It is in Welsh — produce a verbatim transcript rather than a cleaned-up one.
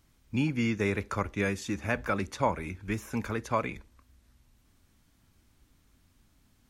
Ni fydd ei recordiau sydd heb gael eu torri fyth yn cael eu torri.